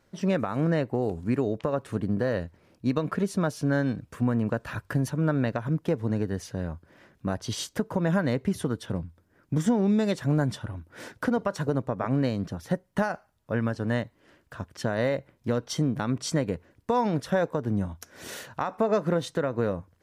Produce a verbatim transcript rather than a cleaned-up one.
중에 막내고 위로 오빠가 둘인데 이번 크리스마스는 부모님과 다 큰 삼남매가 함께 보내게 됐어요. 마치 시트콤의 한 에피소드처럼, 무슨 운명의 장난처럼 큰오빠 작은오빠 막내인 저 셋 다 얼마 전에 각자의 여친 남친에게 뻥 차였거든요. 아빠가 그러시더라고요.